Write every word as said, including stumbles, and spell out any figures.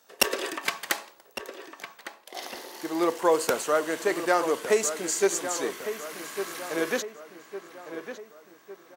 Give it a little process, right? We're going to take it down to a paste consistency. And in addition,